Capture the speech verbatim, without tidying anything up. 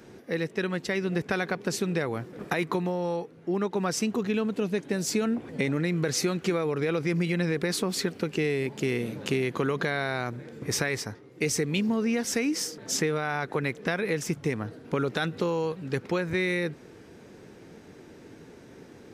el estero Mechay, donde está la captación de agua. Hay como uno coma cinco kilómetros de extensión en una inversión que va a bordear los diez millones de pesos, ¿cierto? Que, que, que coloca SAESA. Ese mismo día seis se va a conectar el sistema. Por lo tanto, después de